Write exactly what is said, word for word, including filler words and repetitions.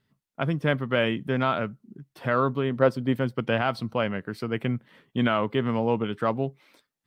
I think Tampa Bay, they're not a terribly impressive defense, but they have some playmakers, so they can, you know, give him a little bit of trouble.